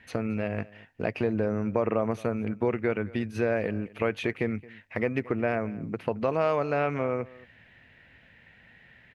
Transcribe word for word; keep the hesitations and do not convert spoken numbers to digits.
مثلا آه، الاكل اللي من بره، مثلا البرجر، البيتزا، الفرايد تشيكن، الحاجات دي كلها بتفضلها ولا ما؟